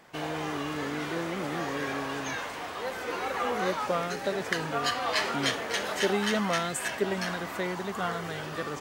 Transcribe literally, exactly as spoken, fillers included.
പാട്ടൊക്കെ ചെയ്യുമ്പോൾ ചെറിയ മാസ്കിൽ ഇങ്ങനെ ഒരു സൈഡിൽ കാണാൻ ഭയങ്കര